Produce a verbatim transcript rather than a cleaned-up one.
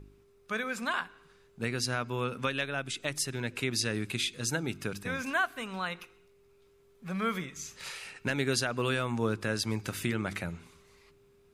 But it was not. De igazából, vagy legalábbis egyszerűnek képzeljük, és ez nem így történt. It was nothing like the movies. Nem igazából olyan volt ez, mint a filmeken.